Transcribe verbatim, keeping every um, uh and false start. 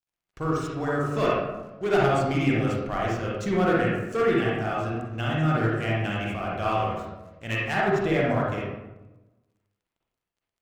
per square foot, with a house median list price of two hundred thirty-nine thousand nine hundred ninety-five dollars and an average day on market